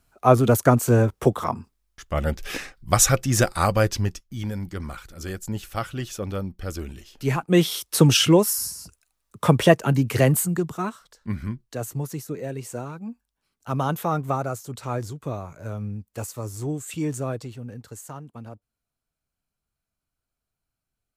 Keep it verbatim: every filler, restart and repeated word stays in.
also das ganze Programm. Spannend. Was hat diese Arbeit mit Ihnen gemacht? Also jetzt nicht fachlich, sondern persönlich. Die hat mich zum Schluss komplett an die Grenzen gebracht. Mhm. Das muss ich so ehrlich sagen. Am Anfang war das total super. Ähm, das war so vielseitig und interessant. Man hat